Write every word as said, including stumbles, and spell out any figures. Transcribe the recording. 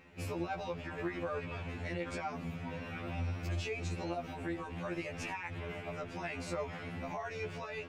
It's the level of your reverb, and it um, it changes the level of reverb or the attack of the playing. So the harder you play,